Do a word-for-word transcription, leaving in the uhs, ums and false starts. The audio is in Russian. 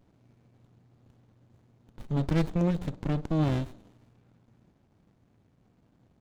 смотреть мультик про поезд.